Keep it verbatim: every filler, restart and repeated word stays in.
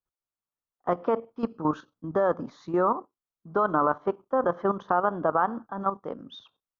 Aquest tipus d'edició dóna l'efecte de fer un salt endavant en el temps.